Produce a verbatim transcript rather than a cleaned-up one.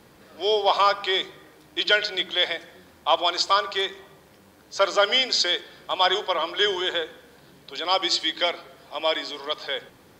वो वहाँ के एजेंट निकले हैं, अफगानिस्तान के सरजमीन से हमारे ऊपर हमले हुए हैं। तो जनाब स्पीकर, हमारी ज़रूरत है